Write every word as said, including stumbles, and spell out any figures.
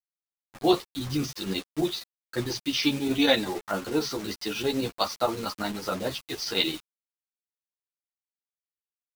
Вот единственный путь к обеспечению реального прогресса в достижении поставленных нами задач и целей.